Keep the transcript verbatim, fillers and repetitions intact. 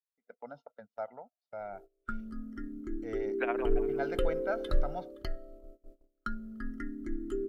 si te pones a pensarlo. O sea, eh, claro. Al final de cuentas, estamos